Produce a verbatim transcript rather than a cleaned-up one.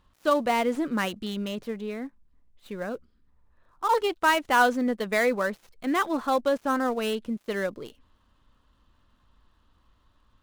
So bad as it might be, Mater dear, she wrote. I'll get five thousand at the very worst, and that will help us on our way considerably.